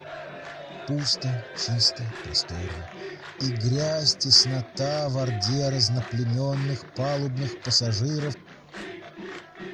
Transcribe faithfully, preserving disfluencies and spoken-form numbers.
Пусто, чисто, просторно. И грязь, теснота в орде разноплеменных палубных пассажиров